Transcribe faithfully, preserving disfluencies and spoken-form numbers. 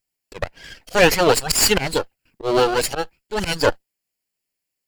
对吧？或者说我从西南走，我我我从东南走，